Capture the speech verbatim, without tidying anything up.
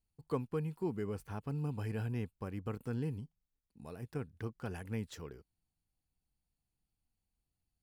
कम्पनीको व्यवस्थापनमा भइरहने परिवर्तनले नि मलाई त ढुक्क लाग्नै छोड्यो।